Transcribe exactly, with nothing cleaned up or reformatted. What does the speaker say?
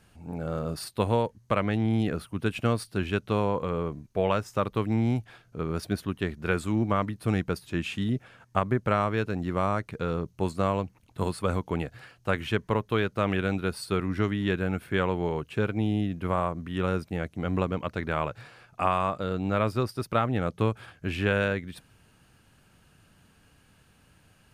Z toho pramení skutečnost, že to pole startovní ve smyslu těch drezů má být co nejpestřejší, aby právě ten divák poznal toho svého koně. Takže proto je tam jeden dres růžový, jeden fialovo-černý, dva bílé s nějakým emblemem a tak dále. A narazil jste správně na to, že když